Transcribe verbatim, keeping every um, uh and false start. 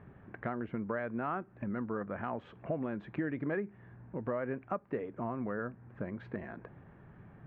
Congressman Brad Knott, a member of the House Homeland Security Committee, will provide an update on where things stand.